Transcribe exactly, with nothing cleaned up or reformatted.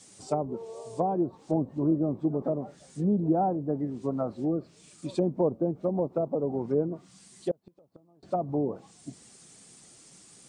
Sábado, vários pontos do Rio Grande do Sul botaram milhares de agricultores nas ruas. Isso é importante para mostrar para o governo que a situação não está boa.